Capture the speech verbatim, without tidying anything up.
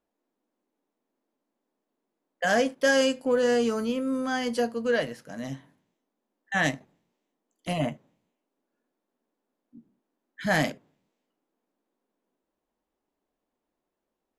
だいたいこれよにんまえ弱ぐらいですかね。はい。ええ。はい。